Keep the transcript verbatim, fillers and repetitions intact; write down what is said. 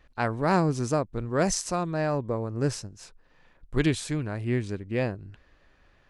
I rouses up and rests on my elbow and listens. Pretty soon I hears it again.